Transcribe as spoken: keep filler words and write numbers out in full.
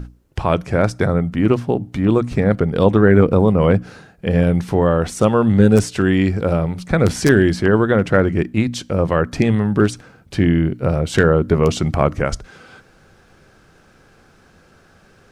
podcast down in beautiful Beulah Camp in El Dorado, Illinois. And for our summer ministry um, kind of series here, we're going to try to get each of our team members to uh, share a devotion podcast.